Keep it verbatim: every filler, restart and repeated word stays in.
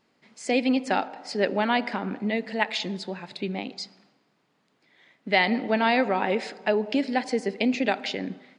saving it up so that when I come, no collections will have to be made. Then, when I arrive, I will give letters of introduction